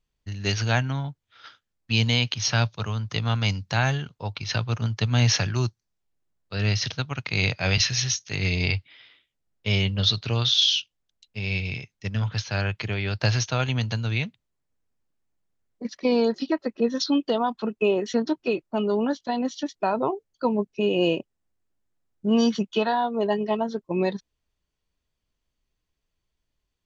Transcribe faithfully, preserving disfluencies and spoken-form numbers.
El desgano viene quizá por un tema mental o quizá por un tema de salud. Podría decirte porque a veces este, eh, nosotros eh, tenemos que estar, creo yo, ¿te has estado alimentando bien? Es que fíjate que ese es un tema porque siento que cuando uno está en este estado, como que ni siquiera me dan ganas de comer.